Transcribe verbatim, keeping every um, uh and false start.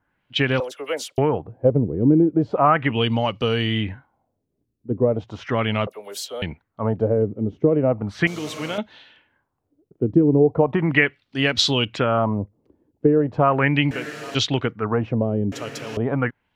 Jet Ellis, we've been spoiled, haven't we? I mean, this arguably might be the greatest Australian Open we've seen. I mean, to have an Australian Open singles winner, the Dylan Alcott didn't get the absolute um, fairy tale ending, but just look at the resume in totality and the